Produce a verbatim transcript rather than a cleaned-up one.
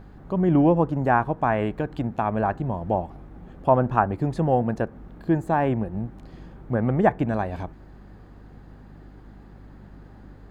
ก็ไม่รู้ว่าพอกินยาเข้าไปก็กินตามเวลาที่หมอบอกพอมันผ่านไปครึ่งชั่วโมงมันจะขึ้นไส้เหมือนเหมือนมันไม่อยากกินอะไรอะครับ